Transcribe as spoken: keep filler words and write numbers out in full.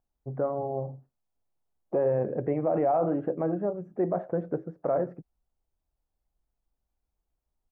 Então, é, é bem variado, e já- mas eu já visitei bastante dessas praias. Que,